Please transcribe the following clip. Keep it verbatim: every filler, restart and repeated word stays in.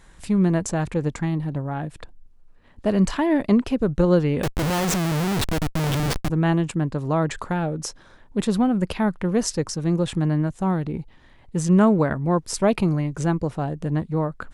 a few minutes after the train had arrived. That entire incapability of devising administrative measures for the management of large crowds, which is one of the characteristics of Englishmen in authority, is nowhere more strikingly exemplified than at York.